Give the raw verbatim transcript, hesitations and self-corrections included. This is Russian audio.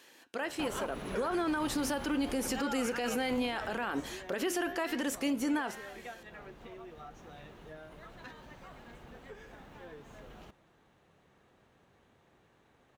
Профессора, главного научного сотрудника Института языкознания РАН, профессора кафедры скандинавского.